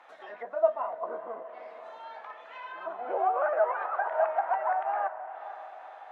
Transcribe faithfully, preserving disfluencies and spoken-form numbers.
Que está tapado.